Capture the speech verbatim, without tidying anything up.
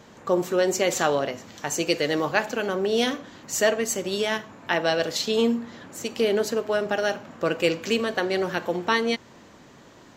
confluencia de sabores. Así que tenemos gastronomía, cervecería, aubergine, así que no se lo pueden perder, porque el clima también nos acompaña.